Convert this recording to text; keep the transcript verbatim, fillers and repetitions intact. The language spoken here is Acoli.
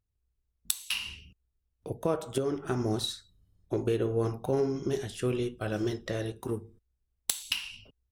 Okot John Amos obedo won kom me Acholi Parliamentary Group.